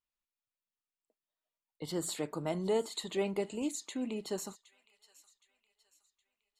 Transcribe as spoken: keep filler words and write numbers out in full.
It is recommended to drink at least two liters of